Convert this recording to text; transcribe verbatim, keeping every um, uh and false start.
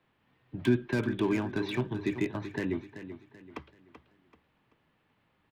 Deux tables d'orientation ont été installées.